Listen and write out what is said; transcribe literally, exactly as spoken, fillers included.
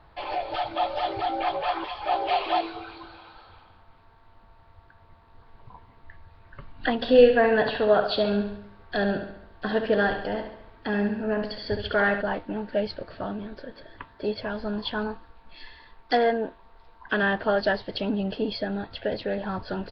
Thank you very much for watching. Um, I hope you liked it. And remember to subscribe, like me on Facebook, follow me on Twitter. Details on the channel. Um, and I apologise for changing keys so much, but it's really hard sometimes.